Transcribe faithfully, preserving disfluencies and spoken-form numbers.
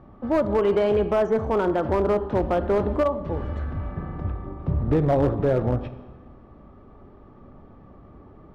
بود والدین بعضی خوانندگان را تا به دادگاه برد.